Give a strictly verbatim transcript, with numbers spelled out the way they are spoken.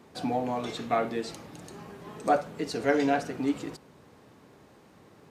Small knowledge about this, but it's a very nice technique. It's